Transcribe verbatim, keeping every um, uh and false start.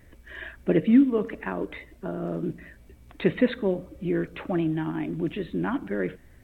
But if you look out um, to fiscal year twenty-nine, which is not very